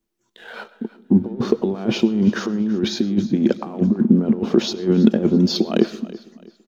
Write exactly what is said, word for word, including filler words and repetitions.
Both Lashley and Crean received the Albert Medal for saving Evans' life.